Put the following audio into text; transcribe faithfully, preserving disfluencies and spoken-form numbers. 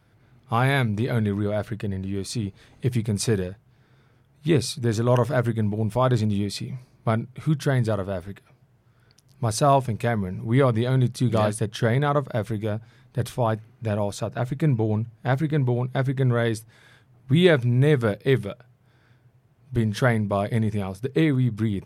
I am the only real African in the U F C, if you consider. Yes, there's a lot of African-born fighters in the U F C, but who trains out of Africa? Myself and Cameron, we are the only two guys yeah. that train out of Africa, that fight, that are South African-born, African-born, African-raised. We have never, ever been trained by anything else. The air we breathe